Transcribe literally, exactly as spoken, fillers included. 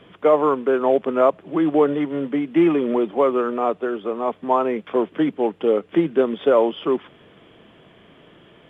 If government had been opened up, we wouldn't even be dealing with whether or not there's enough money for people to feed themselves through